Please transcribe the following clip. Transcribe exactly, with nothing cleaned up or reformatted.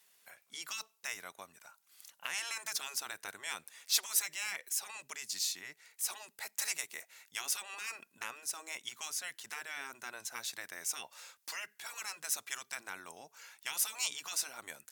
이것데이라고 합니다. 아일랜드 전설에 따르면 십오 세기에 성 브리짓이 성 패트릭에게 여성만 남성의 이것을 기다려야 한다는 사실에 대해서 불평을 한 데서 비롯된 날로 여성이 이것을 하면